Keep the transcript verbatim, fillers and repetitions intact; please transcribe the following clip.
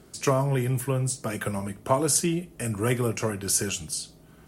strongly influenced by economic policy and regulatory decisions.